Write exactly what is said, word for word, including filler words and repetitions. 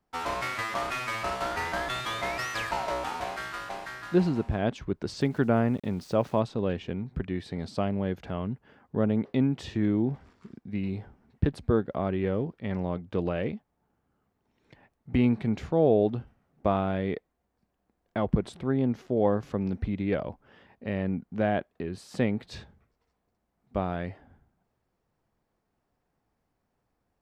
This is a patch with the Synchrodyne in self-oscillation, producing a sine wave tone, running into the Pittsburgh Audio analog delay, being controlled by outputs three and four from the P D O, and that is synced by